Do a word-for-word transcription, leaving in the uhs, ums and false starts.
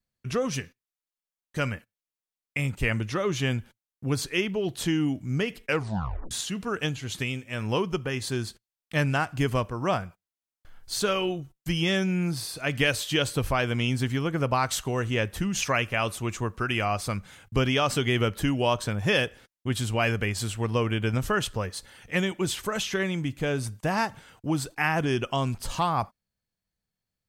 Bedrosian come in. And Cam Bedrosian was able to make everything super interesting and load the bases and not give up a run. So the ends, I guess, justify the means. If you look at the box score, he had two strikeouts, which were pretty awesome, but he also gave up two walks and a hit, which is why the bases were loaded in the first place. And it was frustrating because that was added on top